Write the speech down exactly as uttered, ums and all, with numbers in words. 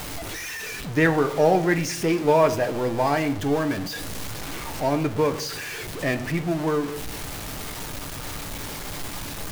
There were already state laws that were lying dormant on the books, and people were